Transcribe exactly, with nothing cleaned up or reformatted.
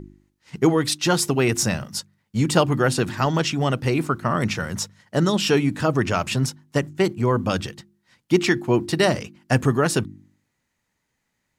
It works just the way it sounds. You tell Progressive how much you want to pay for car insurance, and they'll show you coverage options that fit your budget. Get your quote today at Progressive.